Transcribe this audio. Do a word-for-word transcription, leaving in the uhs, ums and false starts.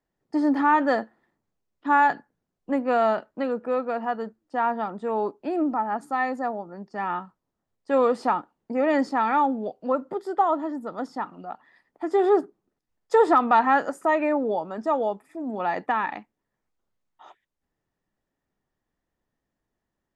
就是他的他那个那个哥哥他的家长就硬把他塞在我们家，就想有点想让我，我不知道他是怎么想的，他就是就想把他塞给我们，叫我父母来带。